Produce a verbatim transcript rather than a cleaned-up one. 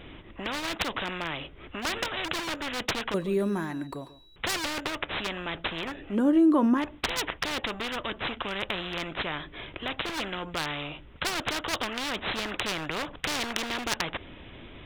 Nowacho kamae, mano e gima biro tieko riyo man-go. Ka nodok chien matin, noringo matek kaeto biro ochikore e yien cha, lakini nobaye. Ka ochako ong'iyo chien kendo, ka en gi namba achiel.